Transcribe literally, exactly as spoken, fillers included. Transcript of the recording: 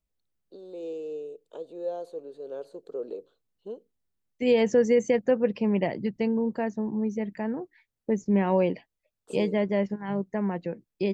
le ayuda a solucionar su problema. ¿Mm? Sí, eso sí es cierto porque mira, yo tengo un caso muy cercano, pues mi abuela, y Sí, ella ya es una adulta mayor, y